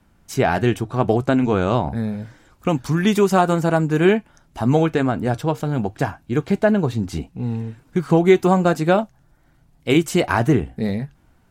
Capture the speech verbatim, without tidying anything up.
지 아들 조카가 먹었다는 거예요. 네. 그럼 분리조사하던 사람들을 밥 먹을 때만 야 초밥상을 먹자 이렇게 했다는 것인지. 음. 그리고 거기에 또 한 가지가 H의 아들. 네.